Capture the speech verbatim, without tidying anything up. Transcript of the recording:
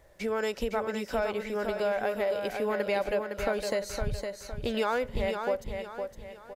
If you want to keep up with your code, if you want to go, okay, if you want to be able to process in your own head what